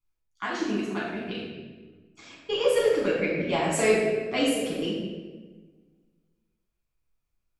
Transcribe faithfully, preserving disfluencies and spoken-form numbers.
I actually think it's quite creepy. It is a little bit creepy, yeah. So basically,